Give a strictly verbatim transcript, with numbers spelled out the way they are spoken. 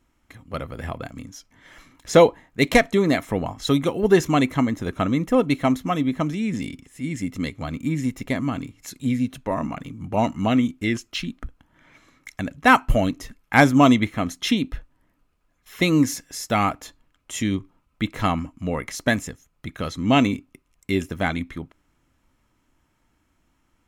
whatever the hell that means. So they kept doing that for a while. So you got all this money coming to the economy until it becomes money becomes easy. It's easy to make money, easy to get money. It's easy to borrow money. Bar- money is cheap. And at that point, as money becomes cheap, things start to become more expensive because money is the value people